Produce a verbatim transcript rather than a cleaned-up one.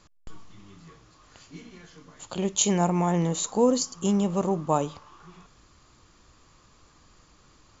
включи нормальную скорость и не вырубай